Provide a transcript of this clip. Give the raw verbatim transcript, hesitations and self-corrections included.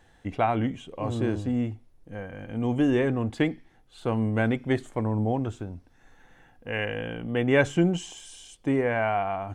i klare lys, og så mm. at sige, øh, nu ved jeg nogle ting, som man ikke vidste for nogle måneder siden. Øh, men jeg synes, det er